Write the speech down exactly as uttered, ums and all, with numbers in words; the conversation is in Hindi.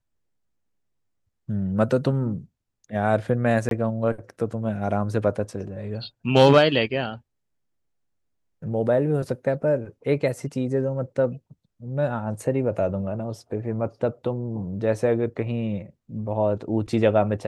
हम्म, मतलब तुम, यार फिर मैं ऐसे कहूंगा कि तो तुम्हें आराम से पता चल जाएगा। मोबाइल है क्या? मोबाइल भी हो सकता है, पर एक ऐसी चीज है जो मतलब मैं आंसर ही बता दूंगा ना उस पे, फिर मतलब तुम जैसे अगर कहीं बहुत ऊंची जगह में